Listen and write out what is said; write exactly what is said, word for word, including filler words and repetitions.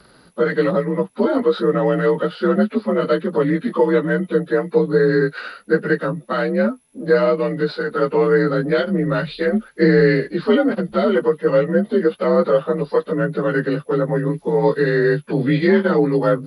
para que los alumnos puedan recibir una buena educación. Esto fue un ataque político, obviamente, en tiempos de, de pre-campaña, ya donde se trató de dañar mi imagen, eh, y fue lamentable porque realmente yo estaba trabajando fuertemente para que la Escuela Moyulco eh, tuviera un lugar